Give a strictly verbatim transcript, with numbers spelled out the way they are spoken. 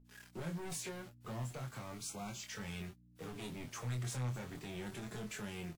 webresearch golf dot com slash train. It'll give you twenty percent off everything. You enter the code TRAIN,